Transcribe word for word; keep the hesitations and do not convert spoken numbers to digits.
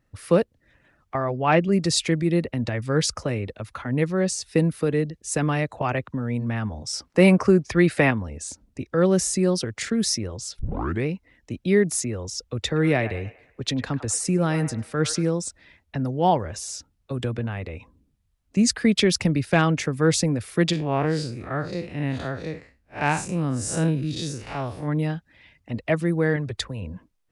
Foot are a widely distributed and diverse clade of carnivorous, fin-footed, semi-aquatic marine mammals. They include three families: the earless seals or true seals, the eared seals, Otariidae, which encompass sea lions and fur seals, and the walrus, Odobenidae. These creatures can be found traversing the frigid waters of the Arctic and Antarctic, acting on the sunny beaches of California, and everywhere in between.